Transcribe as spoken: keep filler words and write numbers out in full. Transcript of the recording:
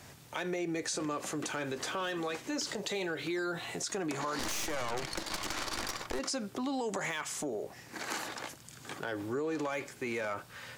I may mix them up from time to time. Like this container here, it's going to be hard to show. It's a little over half full. I really like the uh,